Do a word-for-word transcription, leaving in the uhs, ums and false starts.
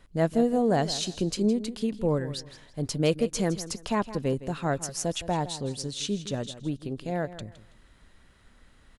Nevertheless, she continued to keep boarders and to make attempts to captivate the hearts of such bachelors as she judged weak in character.